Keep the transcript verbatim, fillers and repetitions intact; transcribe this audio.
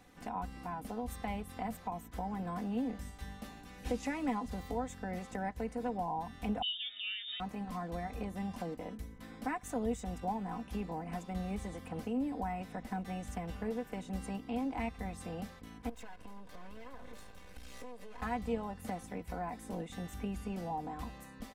to occupy as little space as possible when not in use. The tray mounts with four screws directly to the wall, and all mounting hardware is included. Rack Solutions wall mount keyboard has been used as a convenient way for companies to improve efficiency and accuracy in tracking employee hours. It is the ideal accessory for Rack Solutions P C wall mounts.